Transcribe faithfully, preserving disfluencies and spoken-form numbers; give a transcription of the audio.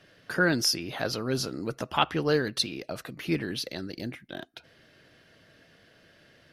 Currency has arisen with the popularity of computers and the Internet.